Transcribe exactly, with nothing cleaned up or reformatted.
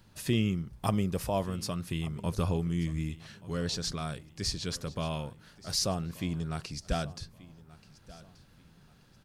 theme, I mean the father and son theme of the whole movie, where it's just like, this is just about a son feeling like his dad